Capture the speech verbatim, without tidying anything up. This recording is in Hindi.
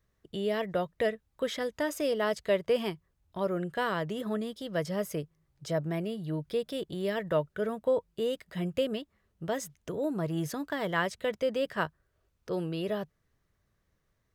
ईआर डॉक्टर कुशलता से इलाज करते हैं और उनका आदी होने की वजह से जब मैंने यूके के ईआर डॉक्टरों को एक घंटे में बस दो मरीजों का इलाज करते देखा तो मेरा